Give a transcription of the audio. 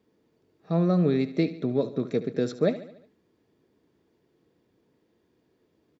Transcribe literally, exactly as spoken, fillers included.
How long will it take to walk to Capital Square